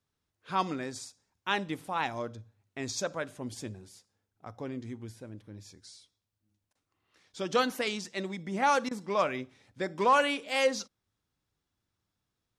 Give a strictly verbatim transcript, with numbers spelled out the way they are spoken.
harmless, undefiled, and separate from sinners, according to Hebrews seven twenty-six. So John says, and we beheld his glory, the glory as